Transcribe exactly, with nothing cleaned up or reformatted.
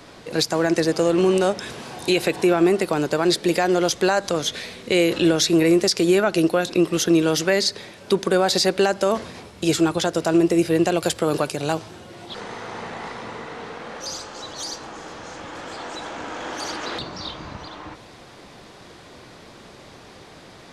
Restaurantes de todo el mundo. Y efectivamente, cuando te van explicando los platos, eh, los ingredientes que lleva, que incluso ni los ves, tú pruebas ese plato y es una cosa totalmente diferente a lo que has probado en cualquier lado.